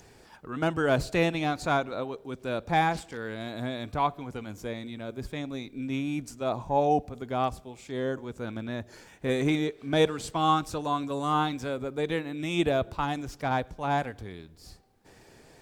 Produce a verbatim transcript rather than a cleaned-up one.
I remember uh, standing outside uh, w- with the pastor and, and talking with him and saying, you know, this family needs the hope of the gospel shared with them. And uh, he made a response along the lines uh, that they didn't need a pie-in-the-sky platitudes.